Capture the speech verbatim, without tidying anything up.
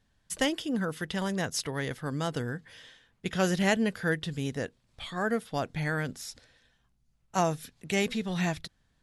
thanking her for telling that story of her mother, because it hadn't occurred to me that part of what parents of gay people have to